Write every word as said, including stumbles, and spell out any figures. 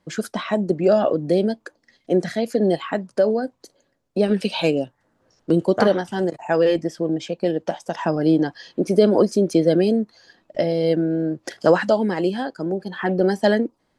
وشفت حد بيقع قدامك، انت خايف ان الحد دوت يعمل فيك حاجة من كتر صح. مثلا الحوادث والمشاكل اللي بتحصل حوالينا. انت زي ما قلتي، انت زمان، أم، لو واحدة اغمى عليها كان ممكن حد مثلا